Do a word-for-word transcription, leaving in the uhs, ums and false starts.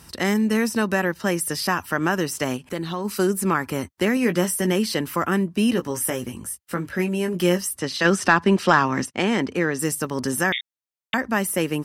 And there's no better place to shop for Mother's Day than Whole Foods Market. They're your destination for unbeatable savings, from premium gifts to show-stopping flowers and irresistible desserts. Start by saving